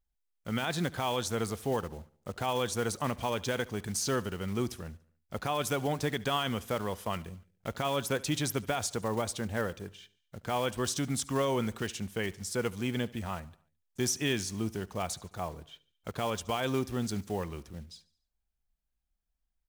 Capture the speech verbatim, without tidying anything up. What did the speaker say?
Imagine a college that is affordable, a college that is unapologetically conservative and Lutheran, a college that won't take a dime of federal funding, a college that teaches the best of our Western heritage, a college where students grow in the Christian faith instead of leaving it behind. This is Luther Classical College, a college by Lutherans and for Lutherans.